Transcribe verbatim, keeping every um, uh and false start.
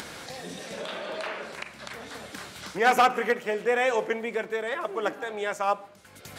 मियां साहब क्रिकेट खेलते रहे, ओपन भी करते रहे, आपको लगता है मियां साहब